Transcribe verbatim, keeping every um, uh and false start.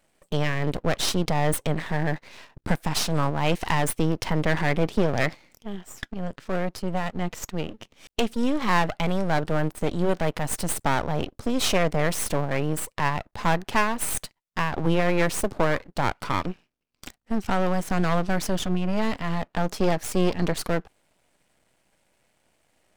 and what she does in her professional life as the tender-hearted healer. Yes, we look forward to that next week. If you have any loved ones that you would like us to spotlight, please share their stories at podcast at we are your support dot com. And follow us on all of our social media at L T F C underscore